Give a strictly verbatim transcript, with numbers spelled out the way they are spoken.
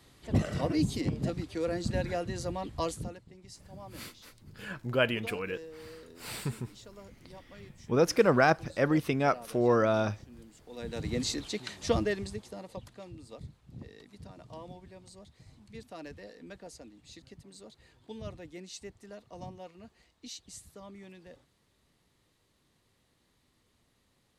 Tabii, tabii ki. Tabii ki öğrenciler geldiği zaman arz talep dengesi tamamen değişir. I'm glad you enjoyed it. Well, that's going to wrap everything up for uh olayları genişletecek. Şu anda elimizde iki tane fabrikamız var. Bir tane A mobilyamız var. Bir tane de Megasan diye bir şirketimiz var. Bunlar da genişlettiler alanlarını iş istihdamı yönünde